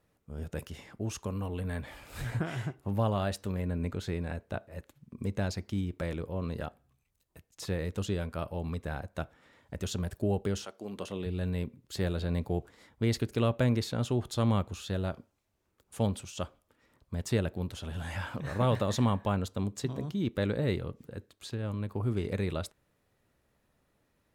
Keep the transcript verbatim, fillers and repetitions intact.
jotenkin uskonnollinen valaistuminen niin kuin siinä, että, että mitä se kiipeily on ja että se ei tosiaankaan ole mitään, että, että jos sä menet Kuopiossa kuntosalille, niin siellä se niin kuin viisikymmentä kiloa penkissä on suht sama kuin siellä Fontsussa. Meet siellä kuntosalilla ja rauta on saman painosta, mutta sitten kiipeily ei ole, että se on niin kuin hyvin erilaista.